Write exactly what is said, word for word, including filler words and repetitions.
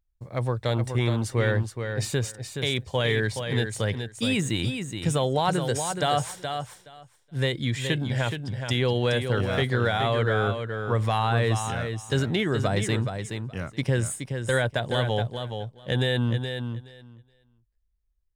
I've worked on, I've worked teams, on where teams where it's just, it's just A players, players and it's like and it's easy because a lot of the lot stuff, of the stuff that you shouldn't, you have, shouldn't to have to deal with deal or yeah. figure out or, or revise yeah. doesn't need revising, need revising yeah. because yeah. because they're at that they're level. At that level and then and then.